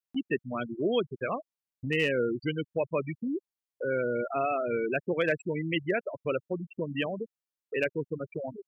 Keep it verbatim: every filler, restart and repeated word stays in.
peut-être moins gros, et cetera. Mais euh, je ne crois pas du tout euh, à euh, la corrélation immédiate entre la production de viande et la consommation en eau.